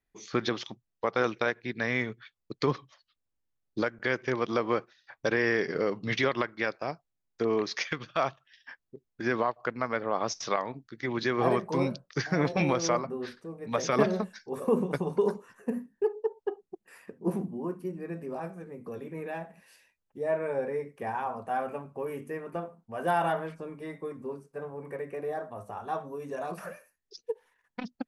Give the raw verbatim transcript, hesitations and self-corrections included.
फिर जब उसको पता चलता है कि नहीं, वो तो लग गए थे, मतलब अरे मीटियोर लग गया था। तो उसके बाद मुझे माफ करना, मैं थोड़ा हंस रहा हूँ क्योंकि मुझे वो अरे वो कोई, तुम अरे वो मसाला दोस्तों के मसाला चक्कर, वो वो वो वो चीज मेरे दिमाग से निकल ही नहीं रहा है यार। अरे क्या होता है, मतलब कोई इसे, मतलब मजा आ रहा है मैं सुन के, कोई दोस्त की तरफ फोन करे, कह रहे यार मसाला मूवी जरा